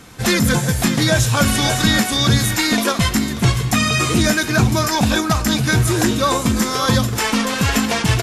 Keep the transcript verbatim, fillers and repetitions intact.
يا شحال سوفريت وريسكيتا يا نقلع من روحي ونعطيك انت هدايا